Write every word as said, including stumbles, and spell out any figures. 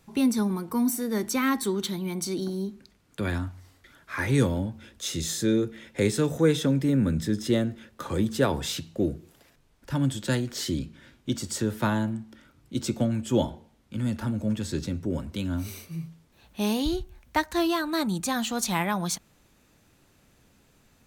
变成我们公司的家族成员之一。对啊，还有，其实黑社会兄弟们之间可以叫习故，他们住在一起，一起吃饭，一起工作，因为他们工作时间不稳定啊。诶 ，Doctor Yang， 那你这样说起来让我想，